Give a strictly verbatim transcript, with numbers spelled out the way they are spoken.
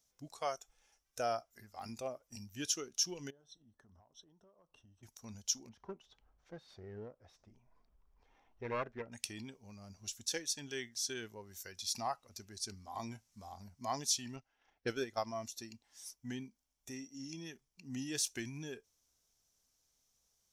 Buchardt, der vil vandre en virtuel tur med os i Københavns indre og kigge på naturens kunst, facader af sten. Jeg lærte Bjørn at kende under en hospitalsindlæggelse, hvor vi faldt i snak, og det blev til mange, mange, mange timer. Jeg ved ikke ret meget om sten, men det ene mere spændende